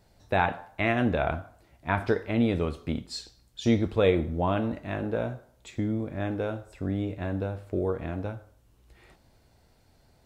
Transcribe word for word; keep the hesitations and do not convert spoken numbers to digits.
that anda after any of those beats. So you could play one anda, two anda, three anda, four anda.